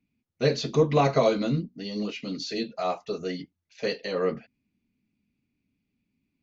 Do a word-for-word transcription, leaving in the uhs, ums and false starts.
"That's a good luck omen," the Englishman said after the fat Arab.